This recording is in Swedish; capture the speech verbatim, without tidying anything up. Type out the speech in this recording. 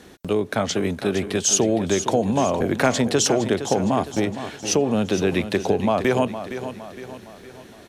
Då kanske vi inte riktigt såg det komma. Vi kanske inte såg det komma. Vi såg nog inte det riktigt komma. Vi har